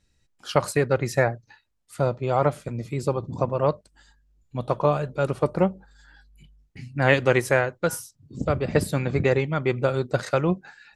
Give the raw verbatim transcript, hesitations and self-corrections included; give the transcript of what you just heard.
شخص يقدر يساعد. فبيعرف إن في ضابط مخابرات متقاعد بقاله فترة هيقدر يساعد بس. فبيحسوا إن في جريمة، بيبدأوا يتدخلوا.